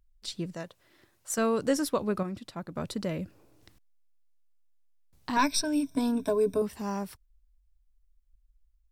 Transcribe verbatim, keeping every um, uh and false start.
achieve that. So this is what we're going to talk about today. I actually think that we both have